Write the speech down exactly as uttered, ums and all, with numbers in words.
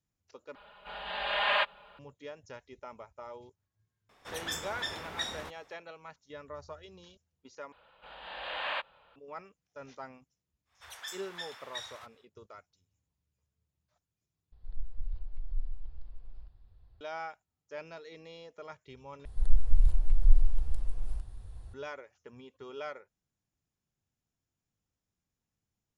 bekerja, kemudian jadi tambah tahu, sehingga dengan adanya channel Mas Dian Roso ini bisa muan tentang ilmu kerosokan itu tadi. Bila channel ini telah dimonetisasi dolar demi dolar